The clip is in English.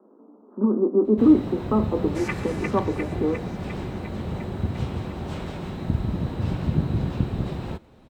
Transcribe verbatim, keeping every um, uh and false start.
No, you, you, you do it. It's not at the distance. It's not the distance.